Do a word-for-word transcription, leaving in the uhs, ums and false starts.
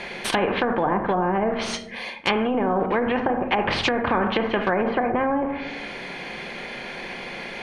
fight for Black lives. And, you know, we're just, like, extra conscious of race right now.